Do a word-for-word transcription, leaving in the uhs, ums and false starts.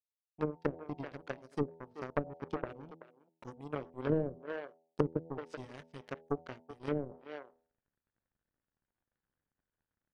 เนื่องจากวิธีทำการเกษตรของชาวบ้านในปัจจุบันก็มีน้อยอยู่แล้วตัวเป็นผลเสียให้กับโครงการไปแล้ว